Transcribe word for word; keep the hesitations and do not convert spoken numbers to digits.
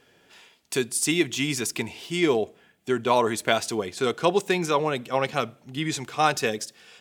to see if Jesus can heal their daughter who's passed away. So a couple of things I want to I want to kind of give you some context